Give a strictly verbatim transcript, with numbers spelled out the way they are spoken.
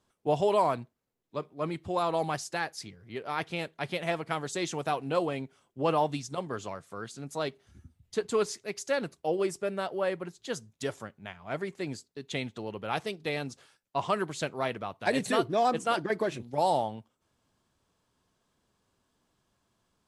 Well, hold on. Let, let me pull out all my stats here. I can't I can't have a conversation without knowing what all these numbers are first. And it's like, to, to an extent, it's always been that way, but it's just different now. Everything's it changed a little bit. I think Dan's one hundred percent right about that. I did it's too. Not, no, I'm, it's not great question. Wrong.